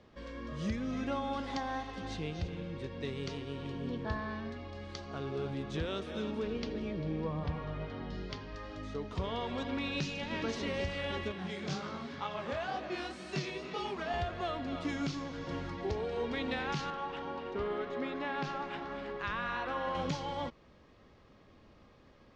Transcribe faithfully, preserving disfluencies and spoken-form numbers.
You don't have to change a thing. I love you just the way you are. So come with me and share the view. I'll help you sing forever too. Hold me now, touch me now. I don't want